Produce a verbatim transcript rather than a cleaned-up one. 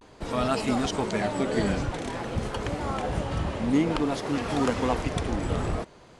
alla fine ho scoperto che unendo la scultura con la pittura